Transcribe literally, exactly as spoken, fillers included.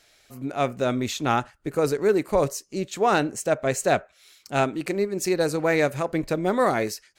of the Mishnah, because it really quotes each one step by step. Um, you can even see it as a way of helping to memorize